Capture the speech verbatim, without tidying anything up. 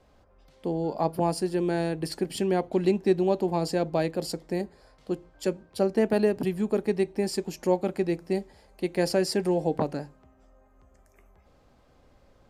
तो आप वहाँ से, जब मैं डिस्क्रिप्शन में आपको लिंक दे दूँगा तो वहाँ से आप बाय कर सकते हैं। तो जब चलते हैं, पहले रिव्यू करके देखते हैं, इससे कुछ ड्रॉ करके देखते हैं कि कैसा इससे ड्रॉ हो पाता है।